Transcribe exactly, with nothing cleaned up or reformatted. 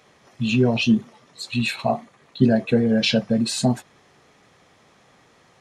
Giorgi Svifra qui l'accueille à la chapelle Saint-François.